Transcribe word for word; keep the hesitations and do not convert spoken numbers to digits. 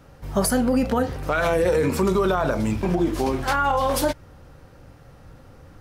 Awusal Boogie Paul? Ay, ngifuna ukuyolala mina. Boogie Paul. Ah, awusal